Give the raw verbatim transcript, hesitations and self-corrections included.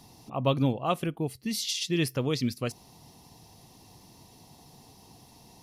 обогнул Африку в тысяча четыреста восемьдесят восьмом